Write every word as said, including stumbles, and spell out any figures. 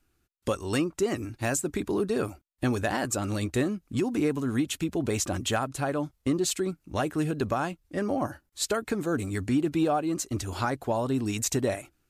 But LinkedIn has the people who do. And with ads on LinkedIn, you'll be able to reach people based on job title, industry, likelihood to buy, and more. Start converting your B two B audience into high-quality leads today.